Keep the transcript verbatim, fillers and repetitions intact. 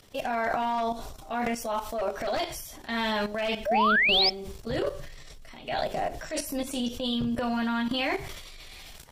They are all Artist Loft Flow acrylics, um, red, green, and blue. Kind of got like a Christmassy theme going on here.